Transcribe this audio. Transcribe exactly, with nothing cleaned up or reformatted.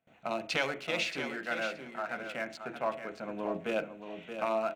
Uh, Taylor Kish, who you're going to uh, have a chance to talk with in a little bit. Uh,